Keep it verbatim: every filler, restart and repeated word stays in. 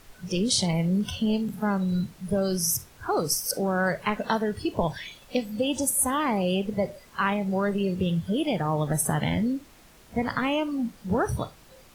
recommendation came from those hosts or other people. If they decide that I am worthy of being hated all of a sudden, then I am worthless.